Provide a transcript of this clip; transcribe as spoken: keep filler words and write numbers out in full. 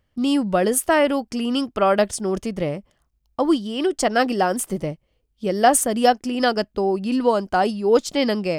ನೀವ್ ಬಳಸ್ತಾ ಇರೋ ಕ್ಲೀನಿಂಗ್ ಪ್ರಾಡಕ್ಟ್ಸ್ ನೋಡ್ತಿದ್ರೆ ಅವು ಏನೂ ಚೆನ್ನಾಗಿಲ್ಲ ಅನ್ಸ್ತಿದೆ. ಎಲ್ಲ ಸರ್ಯಾಗ್ ಕ್ಲೀನ್ ಆಗತ್ತೋ ಇಲ್ವೋ ಅಂತ ಯೋಚ್ನೆ ನಂಗೆ.